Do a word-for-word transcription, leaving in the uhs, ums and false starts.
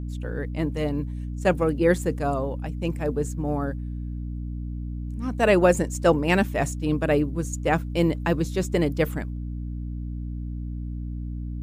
And then several years ago, I think I was more, not that I wasn't still manifesting, but I was def in, I was just in a different